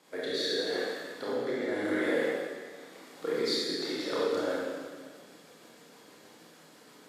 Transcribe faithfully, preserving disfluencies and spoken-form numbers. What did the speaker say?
I just said, don't be angry at it. But it's the detailed man.